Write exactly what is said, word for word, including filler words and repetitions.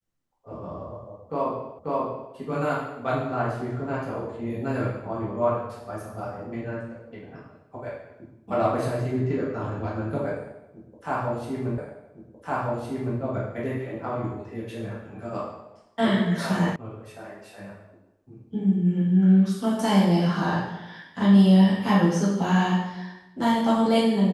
เอ่อก็ก็คิดว่าน่าบั้นปลายชีวิตก็น่าจะโอเคน่าจะแบบพออยู่รอดสบายสบายไม่น่าจะแบบมีปัญหาเพราะแบบพอเราไปใช้ชีวิตที่แบบต่างจังหวัดมันก็แบบค่าครองชีพมันแบบค่าครองชีพมันก็แบบไม่ได้แพงเท่าอยู่กรุงเทพใช่ไหมครับมันก็อ่าค่ะเออใช่ใช่ครับอืมอืมเข้าใจเลยค่ะอันนี้แอบรู้สึกว่าน่าจะต้องเล่น